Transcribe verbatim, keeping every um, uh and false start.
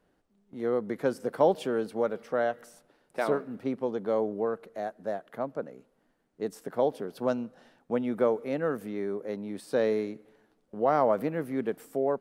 You know, because the culture is what attracts talent. Certain people to go work at that company. It's the culture. It's when, when you go interview and you say, wow, I've interviewed at four